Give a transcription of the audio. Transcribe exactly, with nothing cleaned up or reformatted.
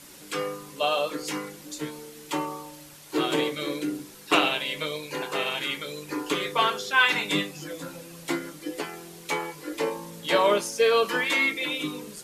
loves to honeymoon, honeymoon, honeymoon, keep on shining in June. Your silvery beams